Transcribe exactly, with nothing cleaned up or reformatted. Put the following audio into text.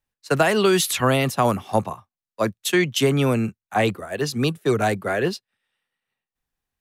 So they lose Taranto and Hopper, like two genuine A-graders, midfield A-graders.